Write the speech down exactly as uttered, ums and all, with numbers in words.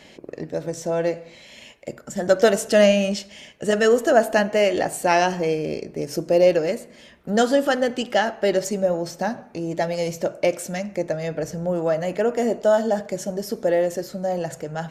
el profesor, eh, o sea, el Doctor Strange. O sea, me gusta bastante las sagas de, de superhéroes. No soy fanática, pero sí me gusta. Y también he visto X-Men, que también me parece muy buena. Y creo que de todas las que son de superhéroes es una de las que más